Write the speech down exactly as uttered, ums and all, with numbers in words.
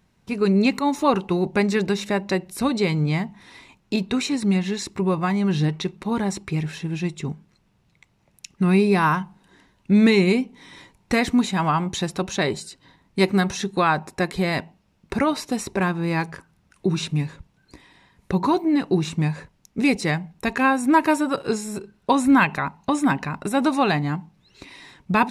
Takiego niekomfortu będziesz doświadczać codziennie i tu się zmierzysz z próbowaniem rzeczy po raz pierwszy w życiu. No i ja, my też musiałam przez to przejść. Jak na przykład takie proste sprawy jak uśmiech. Pogodny uśmiech. Wiecie, taka znaka, z, oznaka, oznaka zadowolenia. Babcia